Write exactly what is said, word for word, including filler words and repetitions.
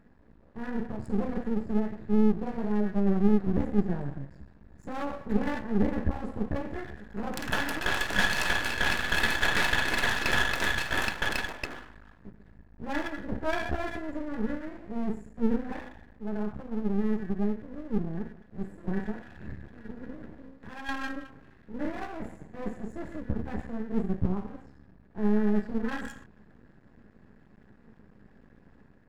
and possibilities to actually get it out of our local business elements. So we have a little applause for Peter. Welcome, Peter. Then the third person is in our jury is Linda, but I'll put on the hands of the very Linda. It's Martha. Um, Linda is, is assistant professor in this department. Uh, she has